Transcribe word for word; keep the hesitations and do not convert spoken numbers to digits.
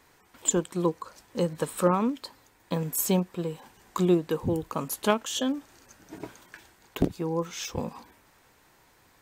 should look at the front and simply glue the whole construction to your shoe.